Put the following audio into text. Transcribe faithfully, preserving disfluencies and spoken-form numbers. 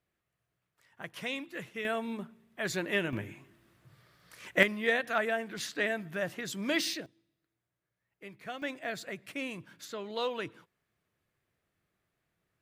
I came to him as an enemy, and yet I understand that his mission in coming as a king so lowly